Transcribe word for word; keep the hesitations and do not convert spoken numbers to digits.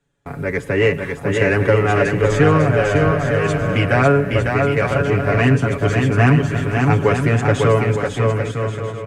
d'aquesta llei. Considerem que donada la situació és vital que els ajuntaments ens posicionem en qüestions que són